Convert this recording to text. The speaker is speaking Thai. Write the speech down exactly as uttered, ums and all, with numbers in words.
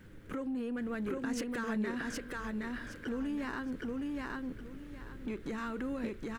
พรุ่งนี้มันวันหยุดราชการนะราชการนะรู้หรือยังรู้หรือยังหยุดยาวด้วย